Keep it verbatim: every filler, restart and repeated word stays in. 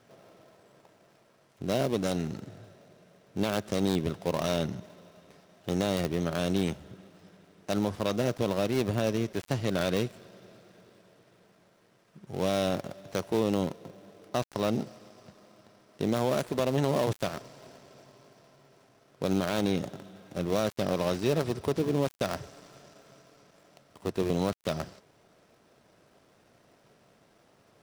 لا بد أن نعتني بالقرآن عناية بمعانيه. المفردات والغريب هذه تسهل عليك وتكون أصلا لما هو أكبر منه وأوسع، والمعاني الواسعة والغزيرة في الكتب الموسعة الكتب الموسعة